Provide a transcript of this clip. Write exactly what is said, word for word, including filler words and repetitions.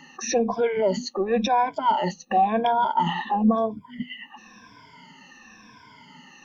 This included a screwdriver, a spanner, a hammer,